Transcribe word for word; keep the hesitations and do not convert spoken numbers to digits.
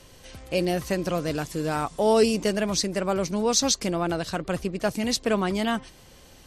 en el centro de la ciudad. Hoy tendremos intervalos nubosos que no van a dejar precipitaciones, pero mañana